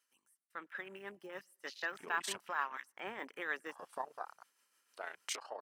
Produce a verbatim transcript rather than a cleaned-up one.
From premium gifts to show-stopping flowers and irresistible。 放完了，但是之后